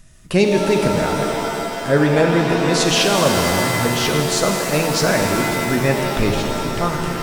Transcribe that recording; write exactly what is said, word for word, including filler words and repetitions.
Came to think about it, I remembered that Missus Shalimar had shown some anxiety to prevent the patient from talking.